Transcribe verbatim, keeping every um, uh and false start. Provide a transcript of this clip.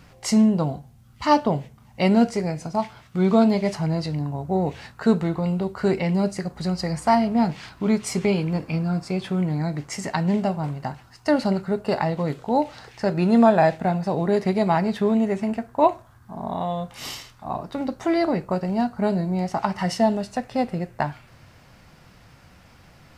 진동, 파동, 에너지가 있어서 물건에게 전해주는 거고, 그 물건도 그 에너지가 부정적이게 쌓이면 우리 집에 있는 에너지에 좋은 영향을 미치지 않는다고 합니다. 실제로 저는 그렇게 알고 있고, 제가 미니멀 라이프를 하면서 올해 되게 많이 좋은 일이 생겼고 어, 어, 좀 더 풀리고 있거든요. 그런 의미에서 아 다시 한번 시작해야 되겠다